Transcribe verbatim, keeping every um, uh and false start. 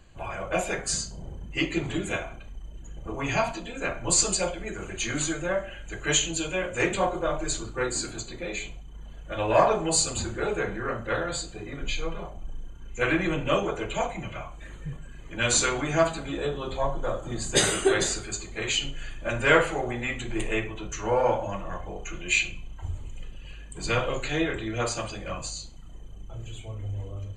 bioethics. He can do that. But we have to do that. Muslims have to be there. The Jews are there. The Christians are there. They talk about this with great sophistication. And a lot of Muslims who go there, you're embarrassed that they even showed up. They didn't even know what they're talking about. You know, so we have to be able to talk about these things with great sophistication, and therefore we need to be able to draw on our whole tradition. Is that okay, or do you have something else? I'm just wondering what